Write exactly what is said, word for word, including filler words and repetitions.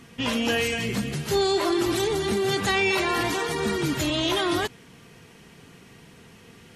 இல்லை